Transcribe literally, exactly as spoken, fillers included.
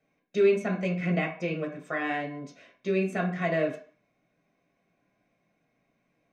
doing something, connecting with a friend, doing some kind of